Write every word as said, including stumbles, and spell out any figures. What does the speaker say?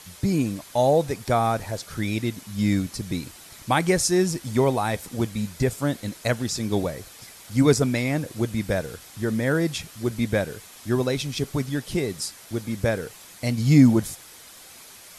being all that God has created you to be. My guess is your life would be different in every single way. You as a man would be better. Your marriage would be better. Your relationship with your kids would be better. And you would